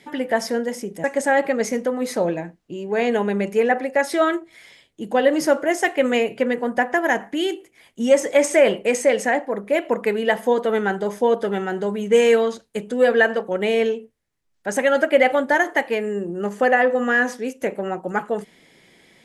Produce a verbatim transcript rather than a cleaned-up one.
Aplicación de citas. Que sabe que me siento muy sola. Y bueno, me metí en la aplicación y cuál es mi sorpresa, que me, que me contacta Brad Pitt. Y es, es él, es él. ¿Sabes por qué? Porque vi la foto, me mandó fotos, me mandó videos, estuve hablando con él. Pasa que no te quería contar hasta que no fuera algo más, viste, como con más confianza.